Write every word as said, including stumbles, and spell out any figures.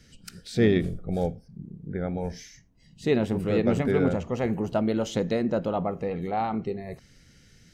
Sí, como, digamos... Sí, nos influye, nos influye muchas cosas, incluso también los setenta, toda la parte del glam, tiene...